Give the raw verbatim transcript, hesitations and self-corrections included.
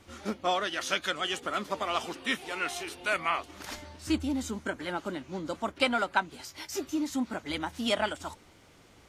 Ahora ya sé que no hay esperanza para la justicia en el sistema. Si tienes un problema con el mundo, ¿por qué no lo cambias? Si tienes un problema, cierra los ojos.